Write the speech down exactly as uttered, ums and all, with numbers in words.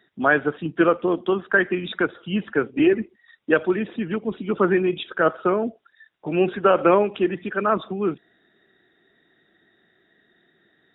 mas assim, pelas to, todas as características físicas dele, e a Polícia Civil conseguiu fazer a identificação como um cidadão que ele fica nas ruas.